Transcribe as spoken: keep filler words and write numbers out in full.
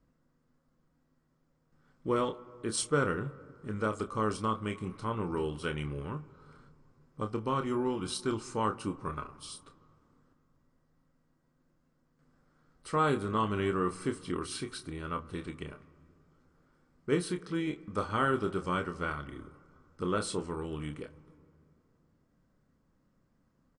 Well, it's better in that the car is not making tunnel rolls anymore, but the body roll is still far too pronounced. Try a denominator of fifty or sixty and update again. Basically, the higher the divider value, the less overall you get.